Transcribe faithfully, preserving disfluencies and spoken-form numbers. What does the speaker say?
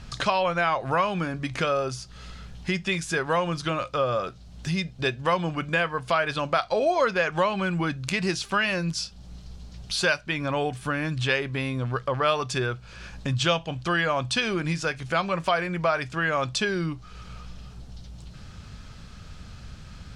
calling out Roman because he thinks that Roman's gonna uh, he that Roman would never fight his own battle, or that Roman would get his friends, Seth being an old friend, Jay being a, a relative, and jump them three on two. And he's like, if I'm going to fight anybody three on two,